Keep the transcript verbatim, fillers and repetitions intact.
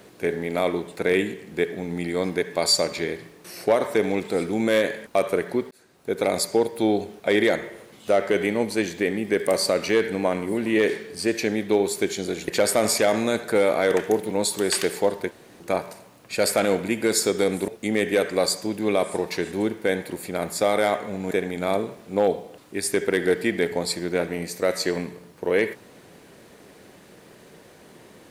terminalul trei de un milion de pasageri. Foarte multă lume a trecut pe transportul aerian. Dacă din optzeci de mii de pasageri numai în iulie, zece mii două sute cincizeci. Deci asta înseamnă că aeroportul nostru este foarte dotat. Și asta ne obligă să dăm drum imediat la studiu, la proceduri pentru finanțarea unui terminal nou. Este pregătit de Consiliul de Administrație un proiect